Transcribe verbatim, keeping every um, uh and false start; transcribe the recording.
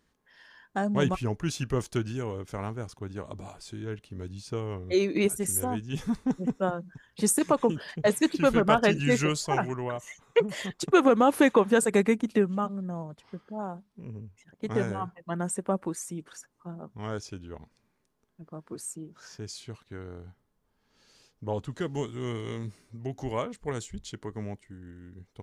À un Ouais, et moment. puis en plus, ils peuvent te dire, euh, faire l'inverse, quoi, dire, ah bah, c'est elle qui m'a dit ça, euh, Et, et ah, c'est tu me ça. l'avais dit. C'est ça. Je sais pas comment. Est-ce que tu Tu peux fais vraiment partie du rester comme jeu sans ça? vouloir. Tu peux vraiment faire confiance à quelqu'un qui te ment? Non, tu peux pas. Mhm. Qui te ment, Ouais, mais maintenant, c'est pas possible. C'est pas, ouais, c'est dur. c'est pas possible. C'est sûr que. Bah, en tout cas, bon, euh, bon courage pour la suite. Je sais pas comment tu